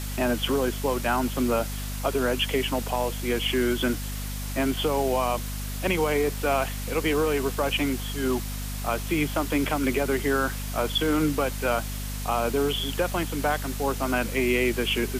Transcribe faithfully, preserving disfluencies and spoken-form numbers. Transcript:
and it's really slowed down some of the other educational policy issues. And and so uh, anyway, it, uh, it'll be really refreshing to uh, see something come together here uh, soon. But uh, uh, there's definitely some back and forth on that A A this,